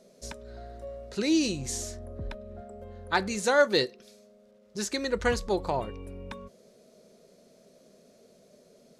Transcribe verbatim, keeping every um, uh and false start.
Please. I deserve it. Just give me the principal card.